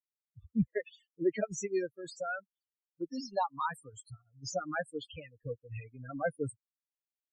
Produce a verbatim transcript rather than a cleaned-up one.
when they come see me the first time. But this is not my first time. It's not my first can of Copenhagen. Not my first